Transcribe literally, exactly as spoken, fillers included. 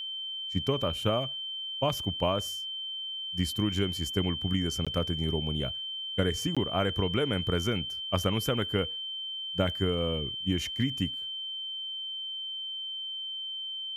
Și tot așa, pas cu pas, distrugem sistemul public de sănătate din România, care, sigur, are probleme în prezent. Asta nu înseamnă că dacă ești critic